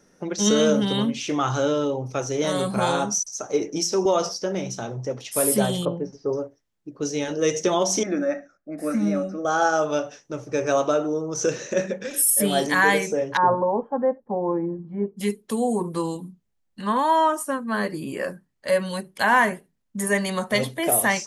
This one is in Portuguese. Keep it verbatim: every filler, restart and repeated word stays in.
conversando, tomando um Uhum. chimarrão, fazendo Aham. pratos. sa- Isso eu gosto também, sabe? Um tempo de qualidade com a Sim. pessoa e cozinhando. Daí tu tem um auxílio, né? Um cozinha, outro Sim. lava, não fica aquela bagunça. É Sim. mais Ai, interessante. a louça depois de, de tudo. Nossa, Maria. É muito. Ai, desanima É até de o pensar em caos.